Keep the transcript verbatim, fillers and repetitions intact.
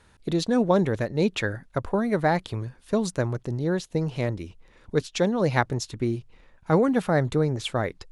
It is no wonder that nature, abhorring a vacuum, fills them with the nearest thing handy, which generally happens to be, "I wonder if I am doing this right."